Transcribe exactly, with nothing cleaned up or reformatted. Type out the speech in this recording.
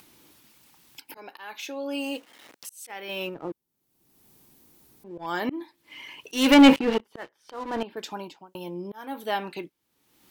from actually setting a one, even if you had set so many for twenty twenty and none of them could